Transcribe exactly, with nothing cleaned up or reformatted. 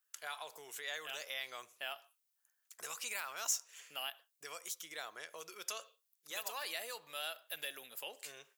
Ja, alkoholfri. Jeg gjorde ja. det en gang. Ja. Det var ikke greia med, altså. Nei. Det var ikke greia med. Og du vet hva? Jeg, vet du hva? Jeg jobber med en del unge folk. Mm.